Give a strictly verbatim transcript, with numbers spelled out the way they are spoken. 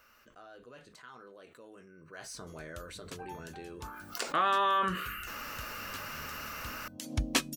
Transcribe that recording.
Uh, go back to town or like go and rest somewhere or something. What do you want to do? Um.